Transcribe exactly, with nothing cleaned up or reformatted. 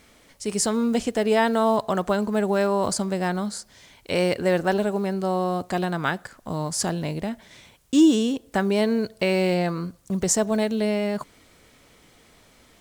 Si que son vegetarianos o no pueden comer huevo o son veganos, eh, de verdad les recomiendo Kala Namak o sal negra. Y también eh, empecé a ponerle